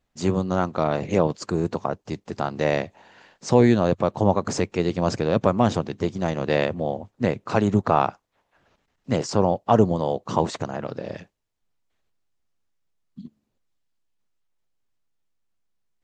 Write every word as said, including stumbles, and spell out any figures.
自分のなんか部屋を作るとかって言ってたんで、そういうのはやっぱり細かく設計できますけど、やっぱりマンションってできないので、もうね、借りるか、ね、そのあるものを買うしかないので、